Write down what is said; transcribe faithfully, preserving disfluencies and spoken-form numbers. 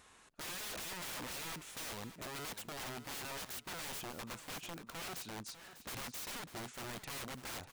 Ryan phone, and the next morning got an explanation of the fortunate coincidence that had saved me from a terrible death.